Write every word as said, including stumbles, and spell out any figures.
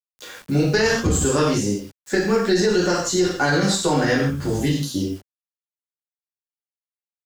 Mon père peut se raviser. Faites-moi le plaisir de partir à l'instant même pour Villequier.